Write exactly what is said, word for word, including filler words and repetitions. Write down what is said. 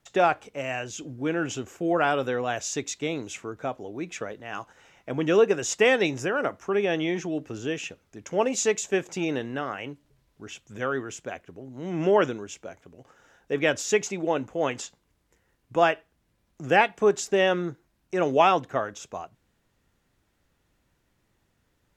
stuck as winners of four out of their last six games for a couple of weeks right now. And when you look at the standings, they're in a pretty unusual position. They're twenty-six, fifteen, and nine. Very respectable, more than respectable. They've got sixty-one points, but that puts them in a wild card spot.